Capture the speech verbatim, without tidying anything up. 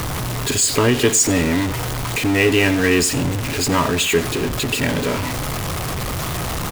Despite its name, Canadian raising is not restricted to Canada.